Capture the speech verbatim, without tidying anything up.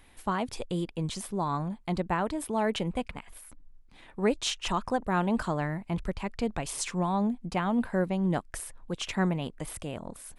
five to eight inches long and about as large in thickness. Rich chocolate brown in color and protected by strong, down-curving nooks which terminate the scales.